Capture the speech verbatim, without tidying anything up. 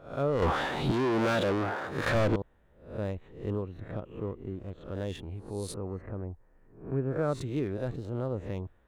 Oh, you, madam, the Cardinal. Uh, in order to cut short the explanation, he foresaw was coming. With regard to you, that is another thing.